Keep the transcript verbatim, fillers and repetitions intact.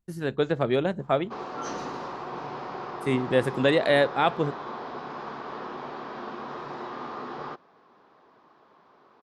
¿Sí ¿Se acuerdas de Fabiola, de Fabi? Sí, de la secundaria. Eh, ah, pues